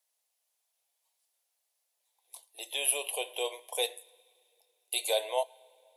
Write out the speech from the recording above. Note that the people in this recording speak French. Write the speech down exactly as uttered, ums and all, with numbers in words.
Les deux autres tomes prêtent également